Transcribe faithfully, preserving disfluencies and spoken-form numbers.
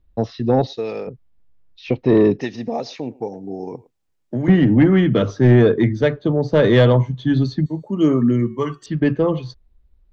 incidence euh, sur tes, tes vibrations, quoi, en gros. Oui, oui, oui, bah c'est exactement ça. Et alors j'utilise aussi beaucoup le, le bol tibétain. Je sais